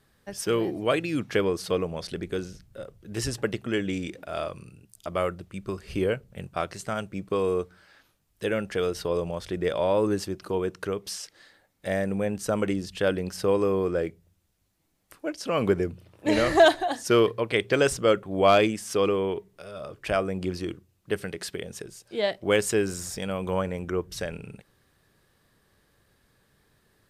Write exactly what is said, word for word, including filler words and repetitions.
That's So, amazing. why do you travel solo mostly? Because uh, this is particularly um, about the people here in Pakistan. People, they don't travel solo mostly. They always with go with groups. And when somebody is traveling solo, like, what's wrong with him? You know? So, okay, tell us about why solo uh, traveling gives you different experiences Yeah. versus, you know, going in groups and